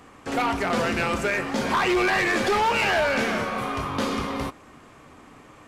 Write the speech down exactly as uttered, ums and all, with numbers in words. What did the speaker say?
Cock out right now and say, how you ladies doing?